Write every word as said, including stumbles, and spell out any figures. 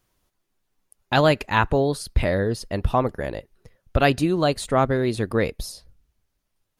I like apples, pears, and pomegranate, but I do like strawberries or grapes.